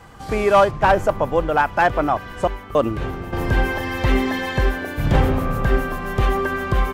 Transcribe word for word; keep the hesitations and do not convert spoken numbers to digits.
ពីររយកៅសិបប្រាំដុល្លារតែប៉ុណ្ណោះសុទ្ធទុន